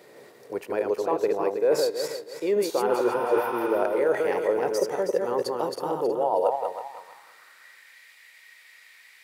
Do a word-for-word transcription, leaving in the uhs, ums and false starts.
which might look something like this. Inside we have the uh, air handler, and that's the part that mounts up on the wall.